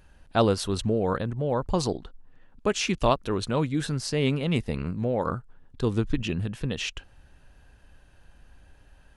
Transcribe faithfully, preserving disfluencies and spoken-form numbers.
Alice was more and more puzzled, but she thought there was no use in saying anything more till the pigeon had finished.